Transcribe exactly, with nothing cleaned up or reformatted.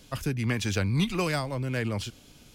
achter. Die mensen zijn niet loyaal aan de Nederlandse